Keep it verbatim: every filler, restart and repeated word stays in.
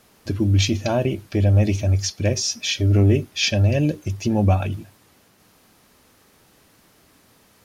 pubblicitari per American Express, Chevrolet, Chanel e T-Mobile.